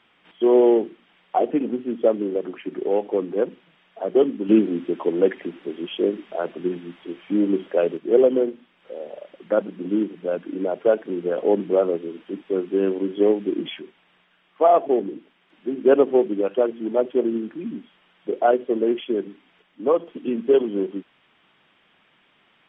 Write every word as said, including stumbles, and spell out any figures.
So I think this is something that we should all condemn. I don't believe it's a collective position. I believe it's a few misguided elements uh, that believe that in attacking their own brothers and sisters, they have resolved the issue. Far from it. These xenophobic attacks will actually increase the isolation, not in terms of